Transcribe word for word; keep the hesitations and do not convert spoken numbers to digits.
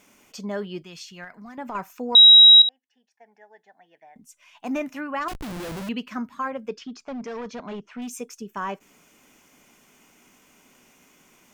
to know you this year at one of our four Teach Them Diligently events. And then throughout the year, when you become part of the Teach Them Diligently three sixty-five